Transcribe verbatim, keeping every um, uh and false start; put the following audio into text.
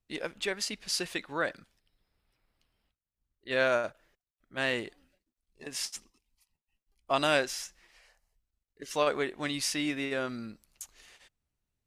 You, do you ever see Pacific Rim? Yeah, mate. It's I know it's it's like when when you see the um